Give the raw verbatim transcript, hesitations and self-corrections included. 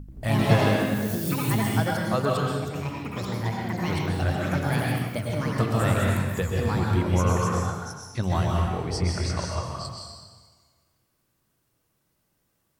And then others, others the thing that would be more in line with what we see in our cell phones.